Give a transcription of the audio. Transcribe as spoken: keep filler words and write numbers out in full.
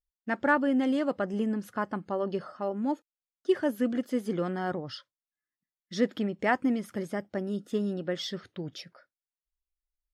Направо и налево по длинным скатам пологих холмов тихо зыблется зеленая рожь. Жидкими пятнами скользят по ней тени небольших тучек.